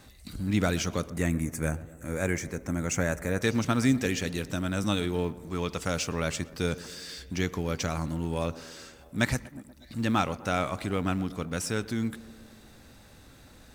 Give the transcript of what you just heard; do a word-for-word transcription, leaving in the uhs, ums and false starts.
riválisokat gyengítve erősítette meg a saját keretét. Most már az Inter is egyértelműen, ez nagyon jól volt a felsorolás itt Dzsékóval, Çalhanoğluval, meg hát ugye Marotta, akiről már múltkor beszéltünk,